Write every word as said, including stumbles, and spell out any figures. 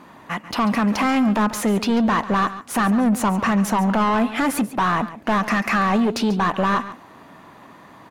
ทองคำแท่งรับซื้อที่บาทละ สามหมื่นสองพันสองร้อยห้าสิบ บาทราคาขายอยู่ที่บาทละ